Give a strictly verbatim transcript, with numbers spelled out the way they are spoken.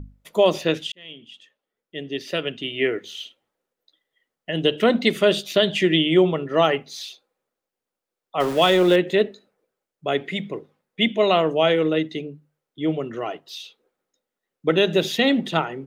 of course, has changed in these seventy years. And the twenty-first century human rights are violated by people. People are violating human rights. But at the same time,